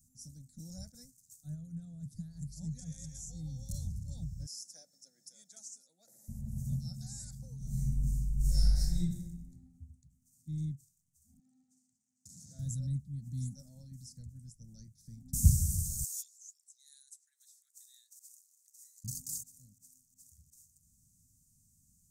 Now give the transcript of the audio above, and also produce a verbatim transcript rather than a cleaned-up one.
Is something cool happening? I don't know, I can't actually. Oh, yeah, yeah, yeah. Whoa, whoa, whoa, whoa. This happens every time. You adjust it. What? Oh. Ow! Beep. Beep. Guys, I'm making it beep. Is that all you discovered is the light faint beep in the background? Yeah, that's pretty much fucking it.